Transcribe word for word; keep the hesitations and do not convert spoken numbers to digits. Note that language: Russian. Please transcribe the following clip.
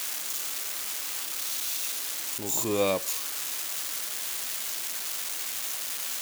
ухаб